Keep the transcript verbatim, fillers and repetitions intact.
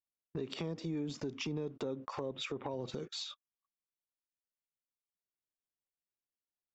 They can't use the Gina Doug clubs for politics.